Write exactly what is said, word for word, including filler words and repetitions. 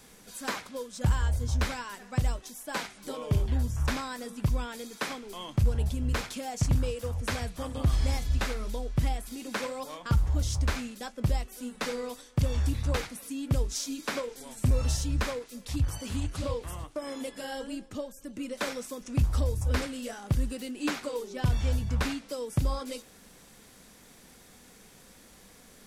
Top, close your eyes as you ride, right out your side, don't lose his mind as he grind in the tunnel. Uh. Wanna give me the cash he made off his last bundle? Uh-huh. Nasty girl, won't pass me the world. Uh. I push the beat, not the backseat girl. Don't deep throat the C note, she floats. Uh. Murder she wrote and keeps the heat close. Uh. Firm nigga, we post to be the illest on three coasts. Familiar, bigger than egos. Y'all Danny DeVito, small nigga.